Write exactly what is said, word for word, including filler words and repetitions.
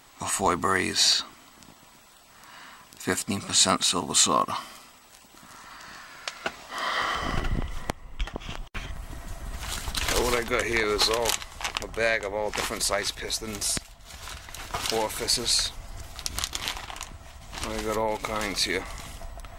before I braise. fifteen percent silver solder. So what I got here is all a bag of all different size pistons, orifices. I got all kinds here.